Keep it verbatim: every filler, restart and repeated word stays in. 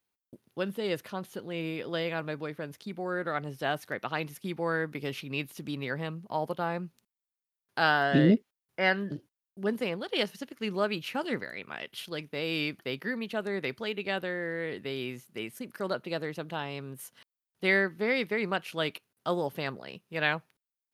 Wednesday is constantly laying on my boyfriend's keyboard or on his desk right behind his keyboard because she needs to be near him all the time. Uh, mm-hmm. And Wednesday and Lydia specifically love each other very much. Like they they groom each other, they play together, they they sleep curled up together sometimes. They're very very much like a little family, you know.